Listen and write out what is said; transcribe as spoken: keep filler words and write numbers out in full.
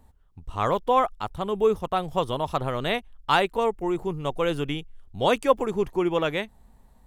ভাৰতৰ আঠানব্বৈ শতাংশ জনসাধাৰণে আয়কৰ পৰিশোধ নকৰে যদি মই কিয় পৰিশোধ কৰিব লাগে?